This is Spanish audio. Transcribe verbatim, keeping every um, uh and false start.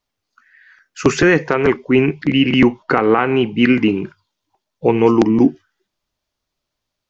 Su sede está en el Queen Liliuokalani Building, Honolulu.